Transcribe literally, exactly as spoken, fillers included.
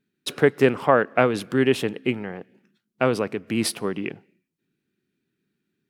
was pricked in heart. I was brutish and ignorant. I was like a beast toward you.